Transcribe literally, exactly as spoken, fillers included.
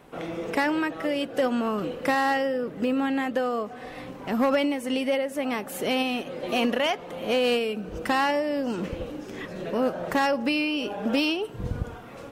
Jóvenes líderes en, eh, en red, eh,